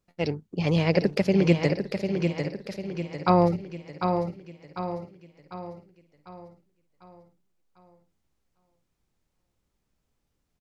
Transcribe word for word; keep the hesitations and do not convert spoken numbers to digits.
فيلم يعني هيعجبك كفيلم جدا. هيعجبك كفيلم جدا. كفيلم جدا. اه اه اه اه اه